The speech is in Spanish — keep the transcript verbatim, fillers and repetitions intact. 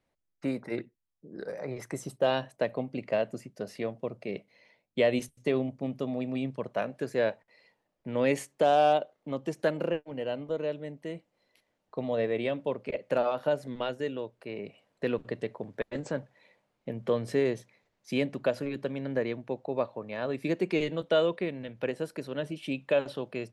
Sí, te ay, es que sí está está complicada tu situación porque ya diste un punto muy, muy importante, o sea, no está no te están remunerando realmente como deberían porque trabajas más de lo que de lo que te compensan. Entonces, sí, en tu caso yo también andaría un poco bajoneado. Y fíjate que he notado que en empresas que son así chicas o que